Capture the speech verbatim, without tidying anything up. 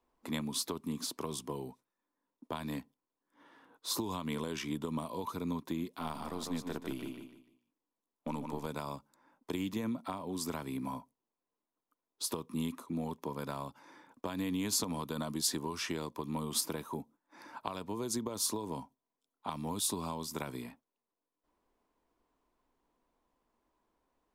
K nemu stotník s prosbou: Pane, sluha mi leží doma ochrnutý a hrozne trpí. On mu povedal: Prídem a uzdravím ho. Stotník mu odpovedal: Pane, nie som hoden, aby si vošiel pod moju strechu, ale povedz iba slovo a môj sluha ozdravie.